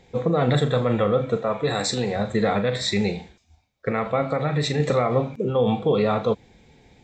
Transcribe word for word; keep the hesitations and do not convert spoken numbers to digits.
Walaupun Anda sudah mendownload tetapi hasilnya tidak ada di sini. Kenapa? Karena di sini terlalu numpuk ya, atau